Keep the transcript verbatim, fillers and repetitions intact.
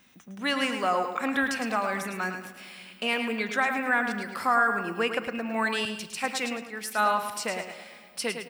really low, under ten dollars a month. And when you're driving around in your car, when you wake up in the morning, to touch in with yourself, to to